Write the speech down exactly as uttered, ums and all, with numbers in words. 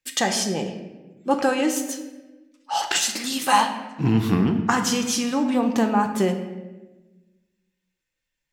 wcześniej, bo to jest obrzydliwe. Mhm. A dzieci lubią tematy